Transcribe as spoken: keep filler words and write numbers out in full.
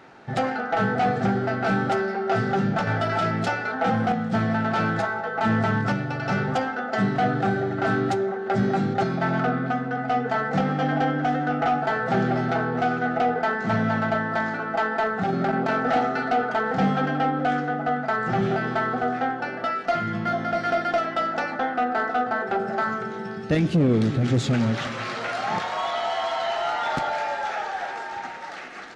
Thank you. Thank you so much.